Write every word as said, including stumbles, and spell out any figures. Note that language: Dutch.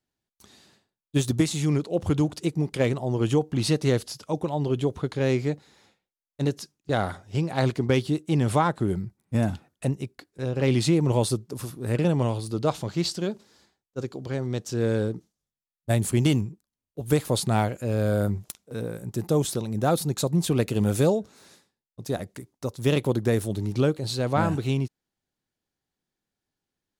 Dus de business unit opgedoekt. Ik kreeg een andere job. Lisetti heeft ook een andere job gekregen. En het ja, hing eigenlijk een beetje in een vacuüm. Ja. En ik uh, realiseer me nog als de, of herinner me nog als de dag van gisteren, dat ik op een gegeven moment met uh, mijn vriendin op weg was naar uh, uh, een tentoonstelling in Duitsland. Ik zat niet zo lekker in mijn vel. Want ja, ik, dat werk wat ik deed vond ik niet leuk. En ze zei, waarom ja. begin je niet